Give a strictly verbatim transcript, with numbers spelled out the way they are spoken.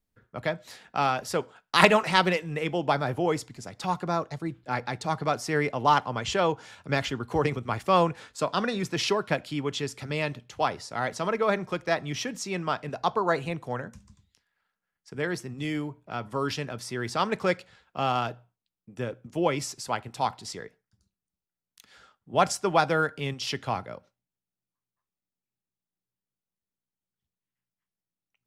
Okay. Uh, so I don't have it enabled by my voice because I talk about every, I, I talk about Siri a lot on my show. I'm actually recording with my phone. So I'm going to use the shortcut key, which is command twice. All right. So I'm going to go ahead and click that, and you should see in my, in the upper right-hand corner. So there is the new uh, version of Siri. So I'm going to click uh, the voice so I can talk to Siri. What's the weather in Chicago?